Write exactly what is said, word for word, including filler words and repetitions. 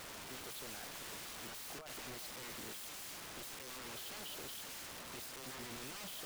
do personagem. Quatro mistérios, mistério dos nossos, mistério luminoso,